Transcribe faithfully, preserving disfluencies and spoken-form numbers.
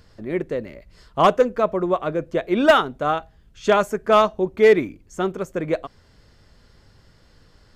ನೀಡುತ್ತೇನೆ, ಆತಂಕ ಪಡುವ ಅಗತ್ಯ ಇಲ್ಲ ಅಂತ ಶಾಸಕ ಹುಕ್ಕೇರಿ ಸಂತ್ರಸ್ತರಿಗೆ